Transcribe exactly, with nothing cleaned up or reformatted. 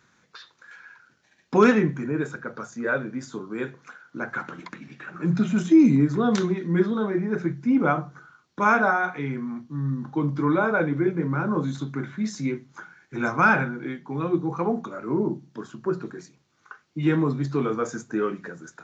pueden tener esa capacidad de disolver la capa lipídica, ¿no? Entonces sí, es una, es una medida efectiva para eh, controlar a nivel de manos y superficie, el lavar eh, con agua y con jabón. Claro, por supuesto que sí. Y ya hemos visto las bases teóricas de esta